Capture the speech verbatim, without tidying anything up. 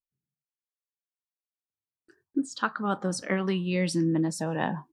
Let's talk about those early years in Minnesota.